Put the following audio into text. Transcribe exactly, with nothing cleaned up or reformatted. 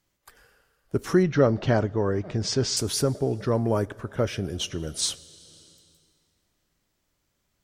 The pre-drum category consists of simple drum-like percussion instruments.